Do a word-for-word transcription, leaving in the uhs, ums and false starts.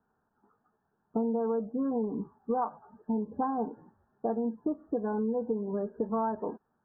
And there were dunes, rocks and plants that insisted on living where survival